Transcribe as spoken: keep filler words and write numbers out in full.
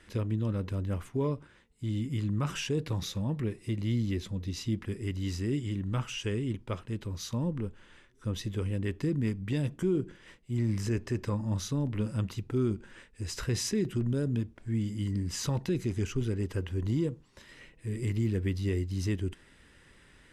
Terminant la dernière fois, ils, ils marchaient ensemble, Élie et son disciple Élisée, ils marchaient, ils parlaient ensemble, comme si de rien n'était, mais bien qu'ils étaient en, ensemble un petit peu stressés tout de même, et puis ils sentaient quelque chose allait advenir. Élie l'avait dit à Élisée de